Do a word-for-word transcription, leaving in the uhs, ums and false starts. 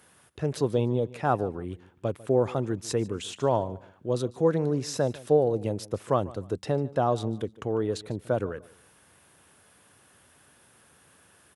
Pennsylvania cavalry, but four hundred sabres strong, was accordingly sent full against the front of the ten thousand victorious Confederate